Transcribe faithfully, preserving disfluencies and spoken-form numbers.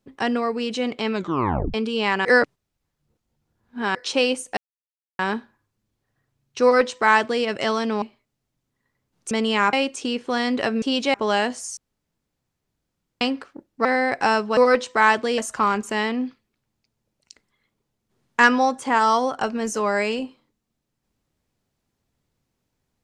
a Norwegian immigrant, Indiana, er, uh, Chase, uh, George Bradley of Illinois, Minneapolis, T. Flynn of T J Bliss, Frank Rutter of George Bradley, Wisconsin, Emil Tell of Missouri,